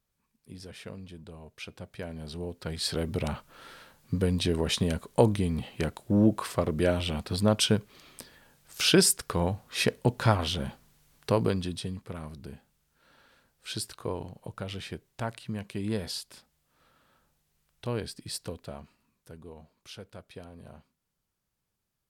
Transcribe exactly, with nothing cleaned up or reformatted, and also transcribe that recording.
i zasiądzie do przetapiania złota i srebra, będzie właśnie jak ogień, jak łuk farbiarza. To znaczy wszystko się okaże. To będzie dzień prawdy. Wszystko okaże się takim, jakie jest. To jest istota tego przetapiania